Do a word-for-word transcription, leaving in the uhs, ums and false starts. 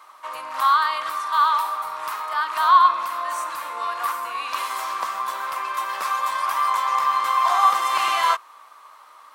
In meinem Traum, da gab es nur noch dich.